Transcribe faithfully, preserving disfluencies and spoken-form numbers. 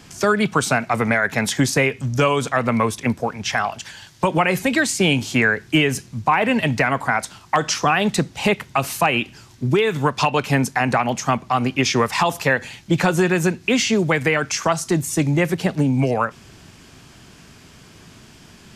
thirty percent of Americans who say those are the most important challenge. But what I think you're seeing here is Biden and Democrats are trying to pick a fight with Republicans and Donald Trump on the issue of health care because it is an issue where they are trusted significantly more